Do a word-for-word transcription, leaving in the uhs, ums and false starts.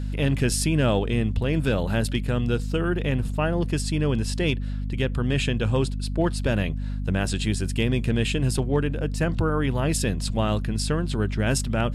And Casino in Plainville has become the third and final casino in the state to get permission to host sports betting. The Massachusetts Gaming Commission has awarded a temporary license while concerns are addressed about